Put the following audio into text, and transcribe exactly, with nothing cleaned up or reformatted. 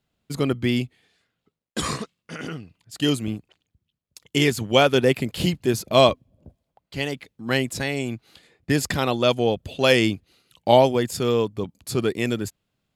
is going to be, excuse me, is whether they can keep this up. Can they maintain this kind of level of play all the way to the to the end of the